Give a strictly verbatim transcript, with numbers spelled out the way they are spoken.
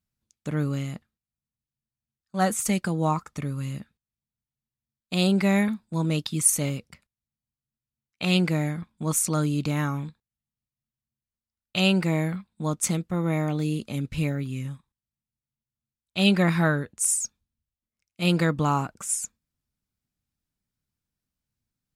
through it. Let's take a walk through it. Anger will make you sick. Anger will slow you down. Anger will temporarily impair you. Anger hurts. Anger blocks.